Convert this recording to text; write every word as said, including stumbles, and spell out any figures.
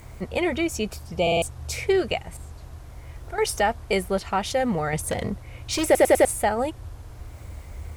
and introduce you to today's two guests. First up is Latasha Morrison. She's a selling